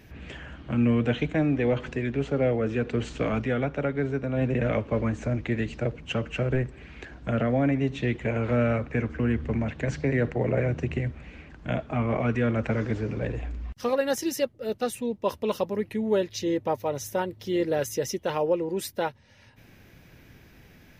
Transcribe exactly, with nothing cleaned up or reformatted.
نو دقیقاً د وخت په تیریدو سره وضعیت اوس عادي حالت ته راګرځېدلی دی او په افغانستان کې د کتاب چاپ چارې روانې دي چې که هغه پیرپلوري په مرکز کې یا په ولایاتو کې هغه عادي حالت ته راګرځېدلی دی. ښاغلی ناصري صاحب، تاسو په خپل خبرو کې وویل چې په افغانستان کې له سیاسي تحول وروسته